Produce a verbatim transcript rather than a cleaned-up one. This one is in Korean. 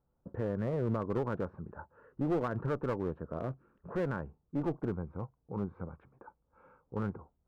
밴의 음악으로 가져왔습니다. 이 곡 안 틀었더라고요, 제가. When I, 이 곡 들으면서 오늘 주사 마칩니다. 오늘도